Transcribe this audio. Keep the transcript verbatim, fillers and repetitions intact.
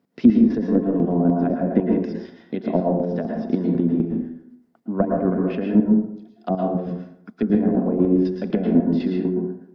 piece similar to the launch. I, I think it's it's all steps in the right direction of figuring out ways, again, to